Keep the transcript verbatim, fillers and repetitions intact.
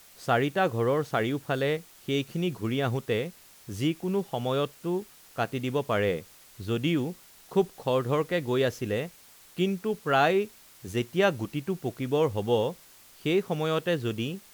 চাৰিটা ঘৰৰ চাৰিওফালে সেইখিনি ঘূৰি আহোঁতে যিকোনো সময়ততো কাটি দিব পাৰে যদিও খুব খৰধৰকৈ গৈ আছিলে কিন্তু প্ৰায় যেতিয়া গুটিটো পকিবৰ হ'ব সেই সময়তে যদি